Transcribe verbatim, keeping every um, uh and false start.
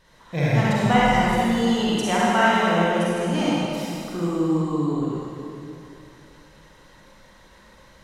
예. 그냥 정말 단순히 제약바이오에 관련했을 때는 그